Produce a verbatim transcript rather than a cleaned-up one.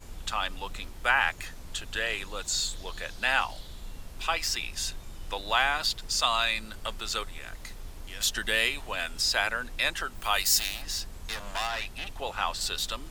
time looking back. Today, let's look at now. Pisces, the last sign of the zodiac. Yesterday, when Saturn entered Pisces in my equal house system,